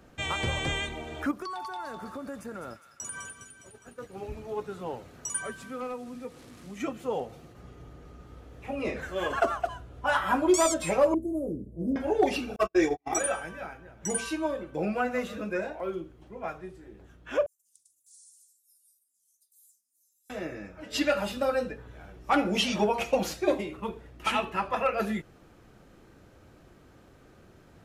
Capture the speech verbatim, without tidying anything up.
그 끝났잖아요. 그 컨텐츠는. 한 잔 더 먹는 거 같아서. 아 집에 가라고 보니까 옷이 없어. 형님. 어. 아, 아무리 봐도 제가 볼 때는 일부러 오신 것 같아 여기. 아니 아니야 아니야. 욕심은 너무 많이 내시던데. 아유 그러면 안 되지. 네. 집에 가신다 그랬는데 아니 옷이 이거밖에 없어요. 이거 다 다 빨아가지고.